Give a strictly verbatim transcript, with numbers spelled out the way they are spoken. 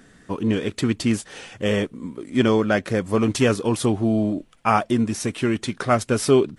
in your activities, uh, you know, like uh, volunteers also who are in the security cluster. So